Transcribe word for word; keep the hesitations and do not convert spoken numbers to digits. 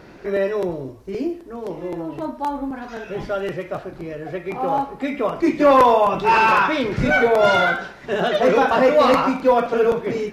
No, sì? No, no, no. Sono povero, ma non pensa alle se caffettiere, se chicchiotti. Chicchiotti! Chicchiotti! Ah, chicchiotti! E chicchiotti lo qui.